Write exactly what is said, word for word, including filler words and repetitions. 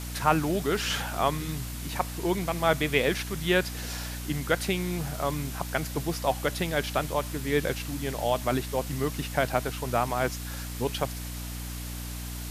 total logisch. Ähm, ich habe irgendwann mal B W L studiert in Göttingen, ähm, habe ganz bewusst auch Göttingen als Standort gewählt, als Studienort, weil ich dort die Möglichkeit hatte, schon damals Wirtschafts-